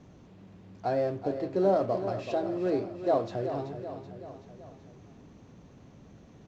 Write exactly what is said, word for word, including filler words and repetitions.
I am particular about my Shan Rui Yao Cai Tang.